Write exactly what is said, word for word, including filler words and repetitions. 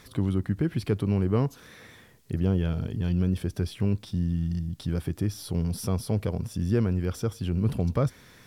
ce que vous occupez, puisqu'à Thonon-les-Bains, eh bien, il y a, y a une manifestation qui, qui va fêter son cinq cent quarante-sixième anniversaire, si je ne me trompe pas.